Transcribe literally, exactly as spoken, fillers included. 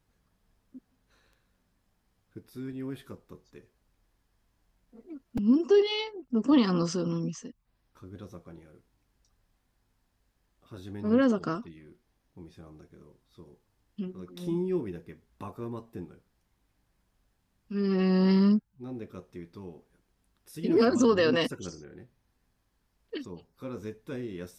普通に美味しかったって。本当に？どこにあんのそのお店。神楽坂にあるはじめの一歩っ神楽坂？ていうお店なんだけど、そう。ただうん。金曜日だけバカ埋まってんのよ。へえ。なんでかっていうと、次の日いや、またそうだよね。めんどくさくなるのよね。そうから絶対休